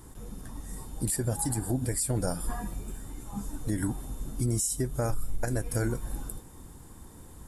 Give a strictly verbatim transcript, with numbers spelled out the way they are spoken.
Il fait partie du groupe d'action d'art Les Loups, initié par Anatole